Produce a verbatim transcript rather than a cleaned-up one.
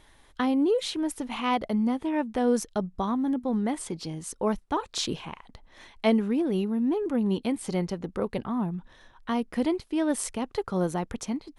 I knew she must have had another of those abominable messages, or thought she had, and really, remembering the incident of the broken arm, I couldn't feel as skeptical as I pretended